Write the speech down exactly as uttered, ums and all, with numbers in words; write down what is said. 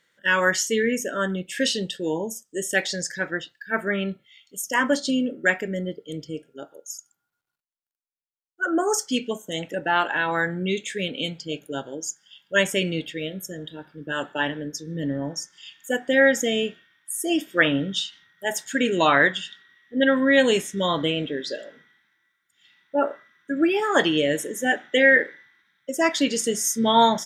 our series on nutrition tools. This section is cover, covering establishing recommended intake levels. What most people think about our nutrient intake levels, when I say nutrients, I'm talking about vitamins or minerals, is that there is a safe range that's pretty large and then a really small danger zone. But the reality is, is that there is actually just a small